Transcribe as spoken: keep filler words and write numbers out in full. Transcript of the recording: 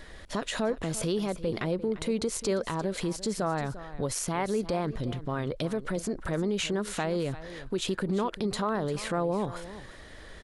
Such hope as he had been able to distill out of his desire was sadly dampened by an ever-present premonition of failure, which he could not entirely throw off.